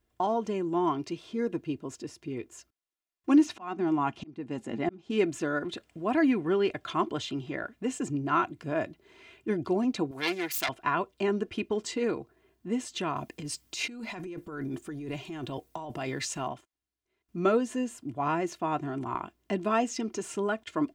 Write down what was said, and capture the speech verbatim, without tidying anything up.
all day long to hear the people's disputes. When his father-in-law came to visit him, he observed, "What are you really accomplishing here? This is not good. You're going to wear yourself out and the people too. This job is too heavy a burden for you to handle all by yourself." Moses' wise father-in-law advised him to select from